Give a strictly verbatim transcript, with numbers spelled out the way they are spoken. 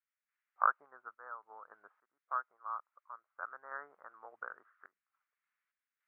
Parking is available in the city parking lots on Seminary and Mulberry Streets.